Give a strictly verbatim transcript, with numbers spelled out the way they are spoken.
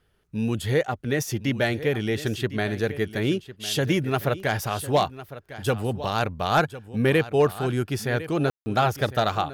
مجھے اپنے city bank کے ریلیشن شپ مینیجر کے تئیں شدید نفرت کا احساس ہوا جب وہ بار بار میرے پورٹ فولیو کی صحت کو نظر انداز کرتا رہا۔